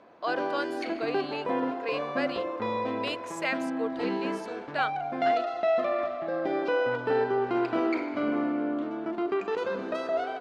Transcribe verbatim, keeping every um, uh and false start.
अर्थोन सुकयल्ली cranberry, big Sam's गोठयल्लीं सुंगटां आनी